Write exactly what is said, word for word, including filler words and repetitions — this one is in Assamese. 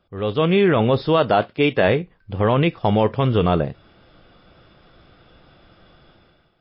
ৰজনীৰ ৰঙচুৱা দাঁতকেইটাই ধৰণীক সমৰ্থন জনালে